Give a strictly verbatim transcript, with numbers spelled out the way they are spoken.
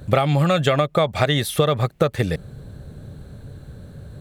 ବ୍ରାହ୍ମଣ ଜଣକ ଭାରି ଈଶ୍ୱରଭକ୍ତ ଥିଲେ ।